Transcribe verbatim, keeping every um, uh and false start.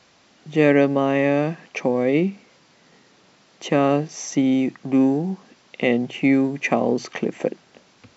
Jeremiah Choy Chia Shi Lu and Hugh Charles Clifford